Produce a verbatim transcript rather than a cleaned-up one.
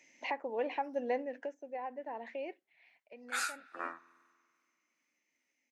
باضحك وباقول الحمد لله إن القصة دي عدِّت على خير، إن كان في